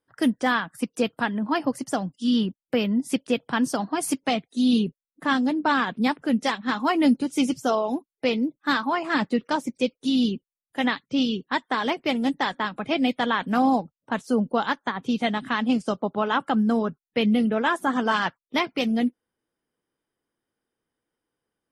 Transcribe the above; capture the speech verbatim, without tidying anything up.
ขึ้นจาก สิบเจ็ดพันหนึ่งร้อยหกสิบสอง กีบเป็น สิบเจ็ดพันสองร้อยสิบแปด กีบค่าเงินบาทยับขึ้นจาก ห้าร้อยหนึ่งจุดสี่สิบสอง เป็น ห้าร้อยห้าจุดเก้าสิบเจ็ด กีบขณะที่อัตราแลกเปลี่ยนเงินตราต่างประเทศในตลาดนอกผัดสูงกว่าอัตราที่ธนาคารแห่งสปป.ลาวกำหนดเป็นหนึ่งดอลลาร์สหรัฐแลกเปลี่ยนเงิน